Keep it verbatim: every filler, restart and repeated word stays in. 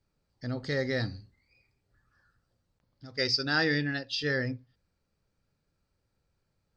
and OK again. Okay, so now your internet's sharing.